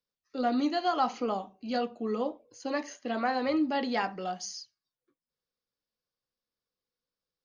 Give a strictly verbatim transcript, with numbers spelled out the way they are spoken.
La mida de la flor i el color són extremadament variables.